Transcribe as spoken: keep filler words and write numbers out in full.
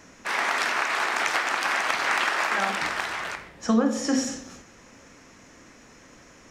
So let's just